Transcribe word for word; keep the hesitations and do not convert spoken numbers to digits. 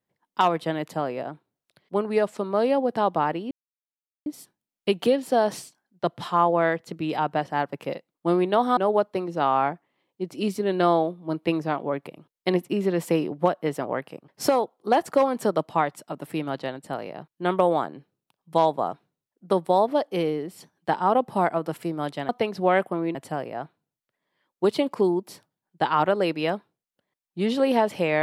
our genitalia. When we are familiar with our bodies, it gives us the power to be our best advocate. When we know how know what things are, it's easy to know when things aren't working. And it's easy to say what isn't working. So let's go into the parts of the female genitalia. Number one, vulva. The vulva is the outer part of the female genitalia. Things work when we genitalia, which includes the outer labia, usually has hair